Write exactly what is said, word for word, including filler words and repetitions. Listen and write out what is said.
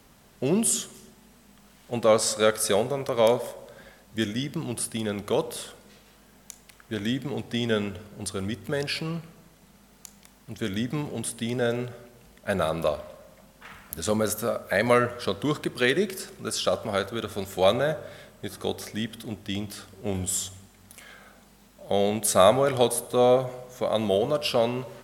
uns und als Reaktion dann darauf, wir lieben und dienen Gott, wir lieben und dienen unseren Mitmenschen und wir lieben und dienen einander. Das haben wir jetzt einmal schon durchgepredigt und jetzt starten wir heute wieder von vorne mit Gott liebt und dient uns. Und Samuel hat da vor einem Monat schon